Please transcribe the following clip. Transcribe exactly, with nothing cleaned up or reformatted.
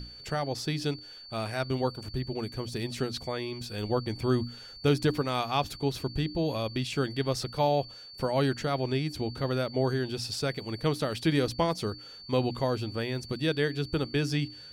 travel season. Uh, have been working for people when it comes to insurance claims and working through those different uh, obstacles for people. Uh, be sure and give us a call for all your travel needs. We'll cover that more here in just a second when it comes to our studio sponsor, Mobile Cars and Vans. But, yeah, Derek, just been a busy